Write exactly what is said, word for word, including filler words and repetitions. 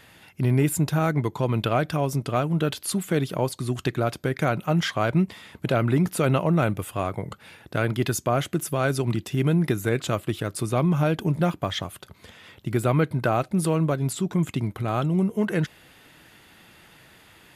In den nächsten Tagen bekommen dreitausenddreihundert zufällig ausgesuchte Gladbecker ein Anschreiben mit einem Link zu einer Online-Befragung. Darin geht es beispielsweise um die Themen gesellschaftlicher Zusammenhalt und Nachbarschaft. Die gesammelten Daten sollen bei den zukünftigen Planungen und Entscheidungen